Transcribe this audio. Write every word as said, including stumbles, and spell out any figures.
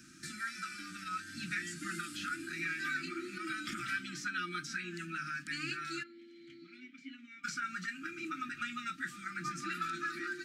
Events Production. Kaya maraming maraming salamat sa inyong lahat. Thank you. Marami pa silang mga kasama dyan. May mga, may mga performances sila mga